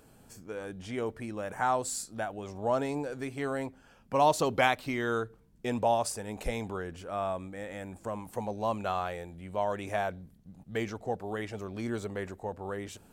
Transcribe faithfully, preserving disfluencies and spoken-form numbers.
the G O P-led House that was running the hearing, but also back here in Boston, in Cambridge, um, and, and from, from alumni, and you've already had major corporations or leaders of major corporations